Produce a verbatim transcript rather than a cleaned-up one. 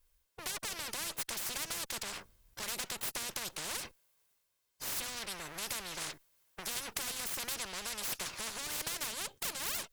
勝利の女神が限界を迫る者にしか微笑まないってね。